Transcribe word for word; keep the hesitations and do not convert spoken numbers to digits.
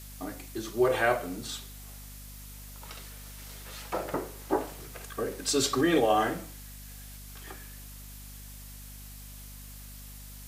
is what happens. Right? It's this green line.